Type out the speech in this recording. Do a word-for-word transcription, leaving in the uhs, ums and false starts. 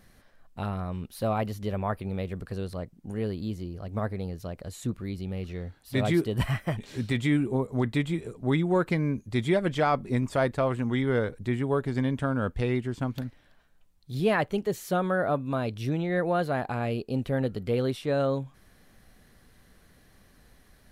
Um, so I just did a marketing major because it was like really easy. Like marketing is like a super easy major. So did I you, just did that. Did you, or did you, were you working, did you have a job inside television? Were you a, did you work as an intern or a page or something? Yeah, I think the summer of my junior year it was, I, I interned at The Daily Show.